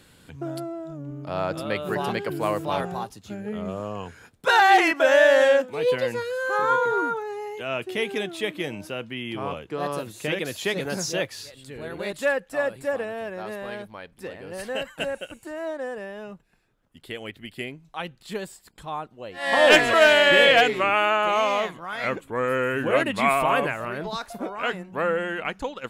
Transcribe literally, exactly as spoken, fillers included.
Uh, to make brick, to make a flower pot. Flower pot's achievement. Oh. Baby! My turn. Uh, cake and a chicken, so that'd be oh, what? God. That's a cake six? and a chicken, that's six. Blair Witch. I was playing with my Legos. You can't wait to be king? I just can't wait. X-ray and Ryan. Damn, Ryan. X-ray Where did you find that, Ryan? Three blocks for Ryan. I told everyone.